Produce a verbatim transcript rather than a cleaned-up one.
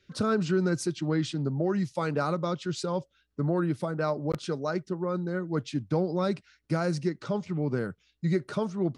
Times you're in that situation, the more you find out about yourself, the more you find out what you like to run there, what you don't like. Guys get comfortable there. You get comfortable